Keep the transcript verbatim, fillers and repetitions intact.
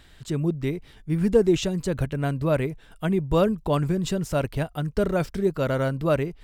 चे मुद्दे विविध देशांच्या घटनांद्वारे आणि बर्न कॉन्व्हेन्शन सारख्या आंतरराष्ट्रीय करारांद्वारे